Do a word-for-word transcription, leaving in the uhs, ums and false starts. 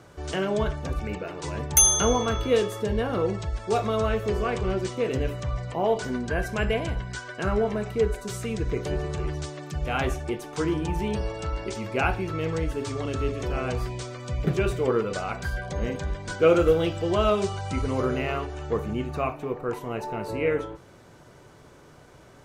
And I want, that's me by the way, I want my kids to know what my life was like when I was a kid. And if all, and that's my dad. And I want my kids to see the pictures of these. Guys, it's pretty easy. If you've got these memories that you want to digitize, just order the box. Okay? Go to the link below. You can order now, or if you need to talk to a personalized concierge,